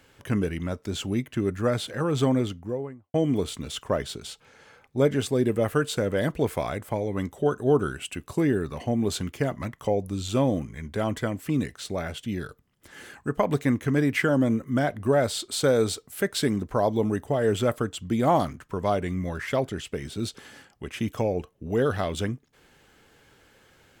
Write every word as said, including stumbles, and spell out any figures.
committee met this week to address Arizona's growing homelessness crisis. Legislative efforts have amplified following court orders to clear the homeless encampment called The Zone in downtown Phoenix last year. Republican Committee Chairman Matt Gress says fixing the problem requires efforts beyond providing more shelter spaces, which he called warehousing.